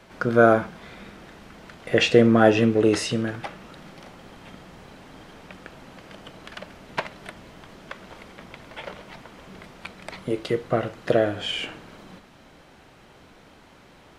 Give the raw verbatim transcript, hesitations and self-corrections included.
que dá esta imagem belíssima. E aqui a parte de trás